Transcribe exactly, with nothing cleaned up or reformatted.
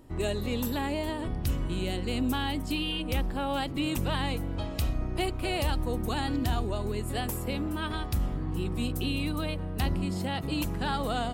Galilaya, yale maji yakawa divai. Peke yako Bwana waweza sema, hivi iwe na kisha ikawa.